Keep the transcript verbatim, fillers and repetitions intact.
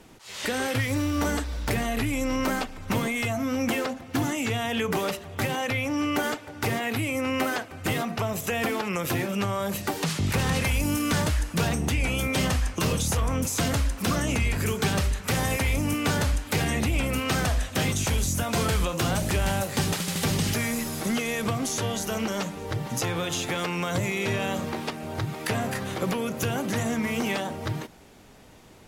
Карина, Карина, мой ангел, моя любовь. Карина, Карина, я повторю вновь и вновь. Карина, богиня, луч солнца в моих руках. Карина, Карина, лечу с тобой в облаках. Ты небом создана, девочка моя, как будто для меня.